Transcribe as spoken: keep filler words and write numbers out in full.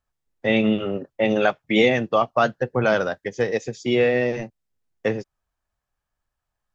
en, en las pies, en todas partes, pues la verdad es que ese, ese sí es, ese